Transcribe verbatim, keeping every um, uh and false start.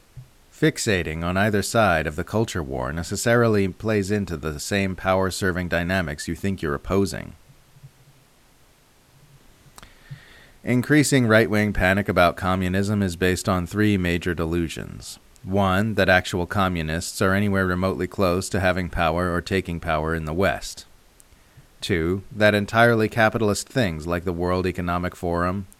Fixating on either side of the culture war necessarily plays into the same power-serving dynamics you think you're opposing. Increasing right-wing panic about communism is based on three major delusions. One, that actual communists are anywhere remotely close to having power or taking power in the West. Two, that entirely capitalist things like the World Economic Forum,